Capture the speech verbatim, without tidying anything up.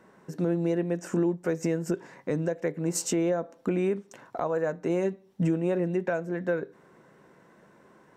इसमें मेरे में fluid prescience in the techniques चाहिए आपके लिए। अब आ जाते हैं जूनियर हिंदी ट्रांसलेटर।